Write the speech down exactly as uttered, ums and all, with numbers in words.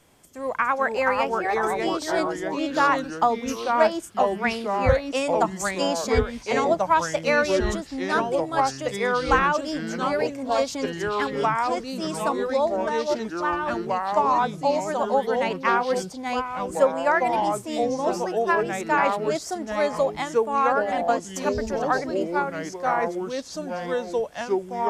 Through our Through area our here area, at the station, area, we got a trace of rain here in the station and all across the area, just nothing much, just cloudy, dreary conditions, and we could see some low-level cloud fog over the overnight hours tonight. So we are going to be seeing mostly cloudy skies with some drizzle and fog, but temperatures are going to be cloudy skies with some drizzle and fog.